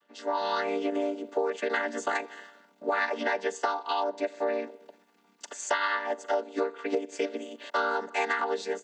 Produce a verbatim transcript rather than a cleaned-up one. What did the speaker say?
drawing and then your poetry, and I'm just like, wow, you know, I just saw all different sides of your creativity, um, and I was just